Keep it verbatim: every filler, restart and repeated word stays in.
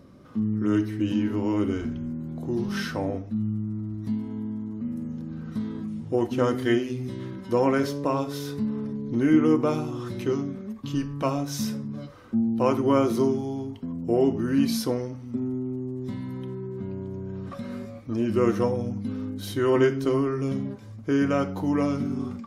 Le cuivre des couchants. Aucun cri dans l'espace, nulle barque qui passe, pas d'oiseaux au buisson, ni de gens sur les tôles, et la couleur